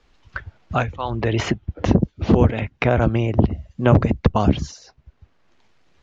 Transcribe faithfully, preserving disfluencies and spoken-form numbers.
I found the recipe for a caramel nougat bars.